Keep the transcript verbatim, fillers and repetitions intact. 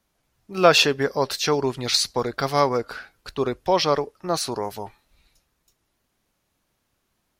"Dla siebie odciął również spory kawałek, który pożarł na surowo."